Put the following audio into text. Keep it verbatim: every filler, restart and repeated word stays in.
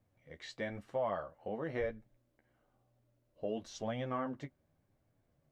Extend far overhead. Hold sling and arm to